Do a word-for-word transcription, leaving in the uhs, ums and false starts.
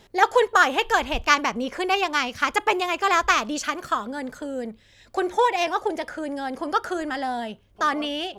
แล้วคุณปล่อยให้เกิดเหตุการณ์แบบนี้ขึ้นได้ยังไงคะจะเป็นยังไงก็แล้วแต่ดิฉันขอเงินคืนคุณพูดเองว่าคุณจะคืนเงินคุณก็คืนมาเลยตอนนี้